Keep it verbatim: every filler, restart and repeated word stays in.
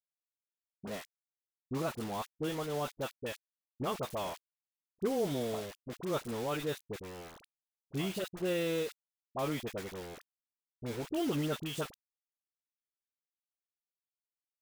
ね。くがつもあっという間に終わっちゃって。なんかさ、今日もくがつの終わりですけど、T シャツで歩いてたけど、もうほとんどみんな T シャツ